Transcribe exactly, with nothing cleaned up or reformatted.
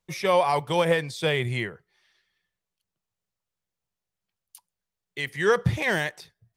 show, I'll go ahead and say it here. If you're a parent